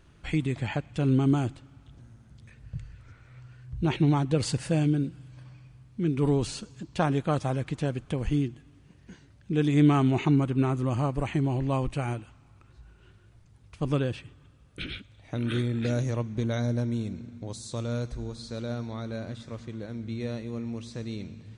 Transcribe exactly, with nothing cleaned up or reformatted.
توحيدك حتى الممات. نحن مع الدرس الثامن من دروس التعليقات على كتاب التوحيد للإمام محمد بن عبد الوهاب رحمه الله تعالى. تفضل يا شيخ. الحمد لله رب العالمين، والصلاة والسلام على أشرف الأنبياء والمرسلين